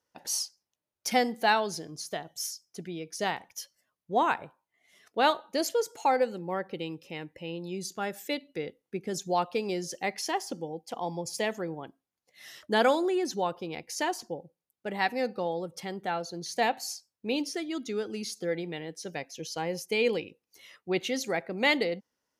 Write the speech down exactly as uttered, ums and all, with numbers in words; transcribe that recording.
steps, ten thousand steps to be exact. Why? Well, this was part of the marketing campaign used by Fitbit because walking is accessible to almost everyone. Not only is walking accessible, but having a goal of ten thousand steps means that you'll do at least thirty minutes of exercise daily, which is recommended